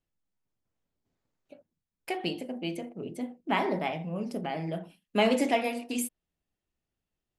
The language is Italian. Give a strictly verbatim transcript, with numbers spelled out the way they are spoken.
Capito, capito, capito. Bello, dai, molto bello. Ma invece tra gli artisti